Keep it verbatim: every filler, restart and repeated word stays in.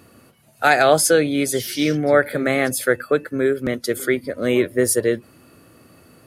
I also use a few more commands for quick movement to frequently visited.